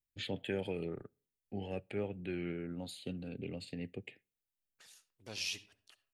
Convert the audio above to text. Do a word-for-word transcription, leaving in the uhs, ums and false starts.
Ou chanteur euh, ou rappeur de l'ancienne de l'ancienne époque. Bah, j'écoute.